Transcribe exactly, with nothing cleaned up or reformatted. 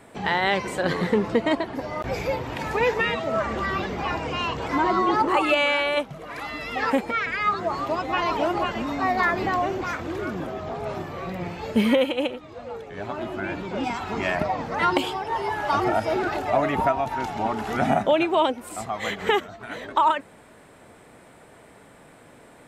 Excellent. Where's Martin? Hiya. Are you happy for it? Yeah. Yeah. I only fell off this once. Only once? Oh, wait, wait. Oh.